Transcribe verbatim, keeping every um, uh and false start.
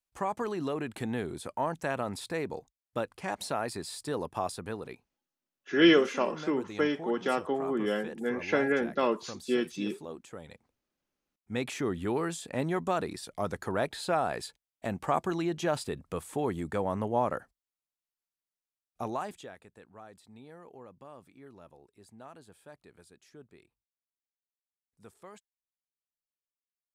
Properly loaded canoes aren't that unstable, but capsize is still a possibility. 只有少数非国家公务员能升任到此阶级。Make sure yours and your buddies are the correct size and properly adjusted before you go on the water. A life jacket that rides near or above ear level is not as effective as it should be. The first